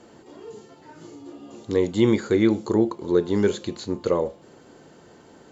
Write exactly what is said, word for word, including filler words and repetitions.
найди михаил круг владимирский централ